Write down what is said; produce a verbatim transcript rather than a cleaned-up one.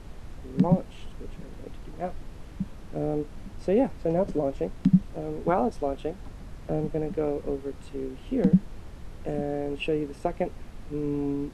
launched, which I'm going to do now. Um, so yeah, so now it's launching. Um, while it's launching, I'm going to go over to here and show you the second mm,